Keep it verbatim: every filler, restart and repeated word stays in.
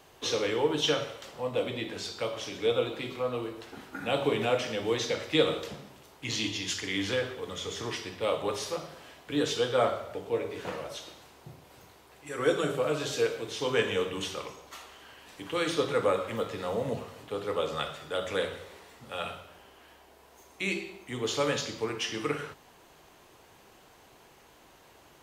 Jovića, onda vidite kako su izgledali ti planovi, na koji način je vojska htjela izići iz krize, odnosno srušiti ta vodstva, prije svega pokoriti Hrvatsku. Jer u jednoj fazi se od Slovenije odustalo. I to isto treba imati na umu, i to treba znati. Dakle, a, i jugoslavenski politički vrh